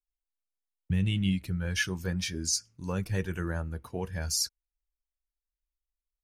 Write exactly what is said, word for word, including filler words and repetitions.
Many new commercial ventures located around the courthouse.